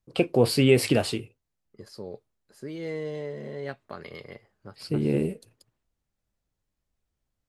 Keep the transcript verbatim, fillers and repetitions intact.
結構水泳好きだし。え、そう。水泳、やっぱね、懐かしい。水泳、